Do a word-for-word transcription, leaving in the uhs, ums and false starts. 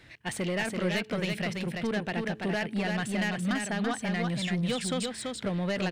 acelerar, acelerar proyectos de infraestructura, de infraestructura para capturar y almacenar, y almacenar más agua en años lluviosos, promover la